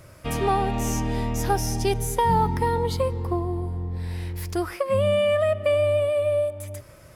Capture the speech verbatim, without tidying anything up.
Moc zhostit se okamžiku, v tu chvíli být